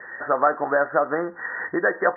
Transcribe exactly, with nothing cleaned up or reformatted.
Só vai, conversa, vem, e daqui a